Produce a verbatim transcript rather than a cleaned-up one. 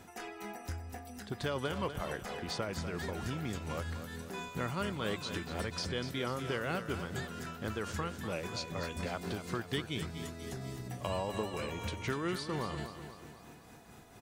To tell them apart, besides their bohemian look, their hind legs do not extend beyond their abdomen, and their front legs are adapted for digging, all the way to Jerusalem.